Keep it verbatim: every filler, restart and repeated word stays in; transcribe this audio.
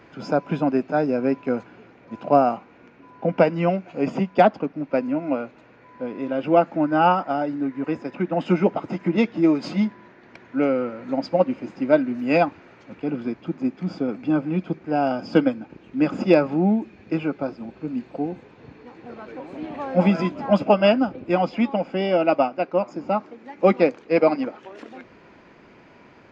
tout ça plus en détail avec euh, les trois compagnons, ici quatre compagnons, euh, et la joie qu'on a à inaugurer cette rue dans ce jour particulier qui est aussi le lancement du Festival Lumière, auquel vous êtes toutes et tous bienvenus toute la semaine. Merci à vous, et je passe donc le micro. On visite, on se promène, et ensuite on fait là-bas, d'accord, c'est ça? Ok, et eh ben on y va.